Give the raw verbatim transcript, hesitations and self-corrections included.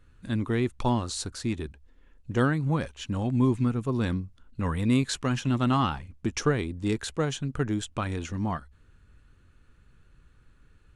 and grave pause succeeded, during which no movement of a limb nor any expression of an eye betrayed the expression produced by his remark.